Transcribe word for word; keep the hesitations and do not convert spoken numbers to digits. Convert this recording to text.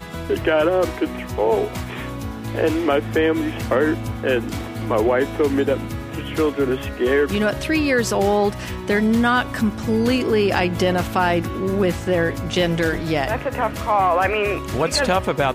It got out of control, and my family's hurt, and my wife told me that the children are scared. You know, at three years old, they're not completely identified with their gender yet. That's a tough call. I mean... What's tough about